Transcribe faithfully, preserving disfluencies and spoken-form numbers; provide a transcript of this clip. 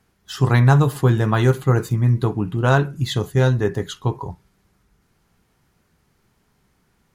Su reinado fue el de mayor florecimiento cultural y social de Texcoco.